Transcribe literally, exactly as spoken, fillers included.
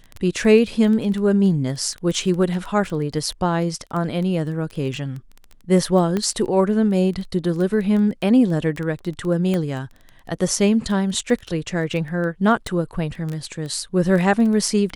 betrayed him into a meanness which he would have heartily despised on any other occasion. This was to order the maid to deliver him any letter directed to Amelia, at the same time strictly charging her not to acquaint her mistress with her having received